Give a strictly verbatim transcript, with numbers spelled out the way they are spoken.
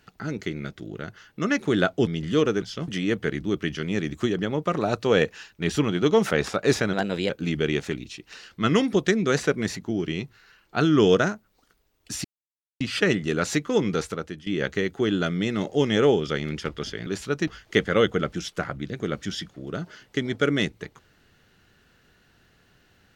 anche in natura, non è quella o migliore delle strategie per i due prigionieri di cui abbiamo parlato è nessuno dei due confessa e se ne vanno via liberi e felici. Ma non potendo esserne sicuri, allora si sceglie la seconda strategia, che è quella meno onerosa in un certo senso, le strategie, che però è quella più stabile, quella più sicura, che mi permette